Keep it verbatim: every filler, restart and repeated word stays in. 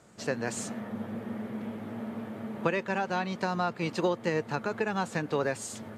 地点です。これから第にターンマークいち号艇高倉が先頭です。